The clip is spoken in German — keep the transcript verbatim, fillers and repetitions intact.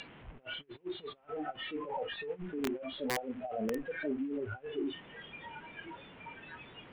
Was wir sozusagen als dritte Option für die nationalen Parlamente fungieren, halte ich